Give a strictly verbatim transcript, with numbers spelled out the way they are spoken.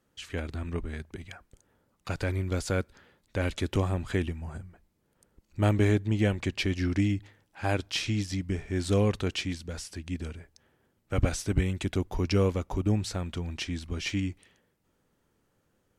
کردم رو بهت بگم. قطعا این وسط درک تو هم خیلی مهمه. من بهت میگم که چجوری هر چیزی به هزار تا چیز بستگی داره و بسته به این که تو کجا و کدوم سمت اون چیز باشی